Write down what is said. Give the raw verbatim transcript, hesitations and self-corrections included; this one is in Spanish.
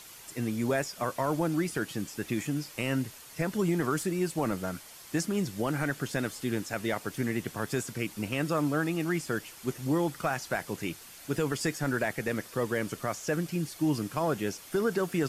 in the U S are R one research institutions, and Temple University is one of them. This means one hundred percent of students have the opportunity to participate in hands-on learning and research with world-class faculty. With over six hundred academic programs across seventeen schools and colleges, Philadelphia's